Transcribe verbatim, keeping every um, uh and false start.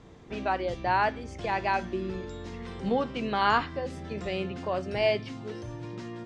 Variedades, que é a Gabi Multimarcas, que vende cosméticos,